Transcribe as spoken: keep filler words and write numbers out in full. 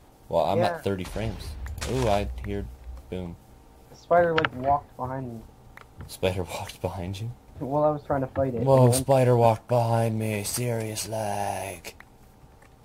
Well, I'm yeah. at thirty frames. Ooh, I hear boom. The spider, like, walked behind me. Spider walked behind you? Well, I was trying to fight it. Whoa, spider walked behind me. Serious lag.